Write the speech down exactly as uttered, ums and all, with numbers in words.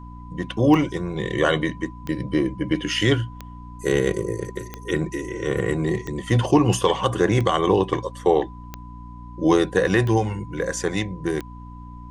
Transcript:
بتقول إن يعني ب ب ب بتشير آآ إن إن إن في دخول مصطلحات غريبة على لغة الأطفال، وتقليدهم لأساليب